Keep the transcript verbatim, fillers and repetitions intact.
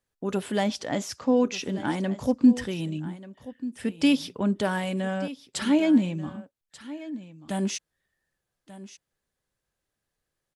oder vielleicht als Coach in einem Gruppentraining für dich und deine Teilnehmer, dann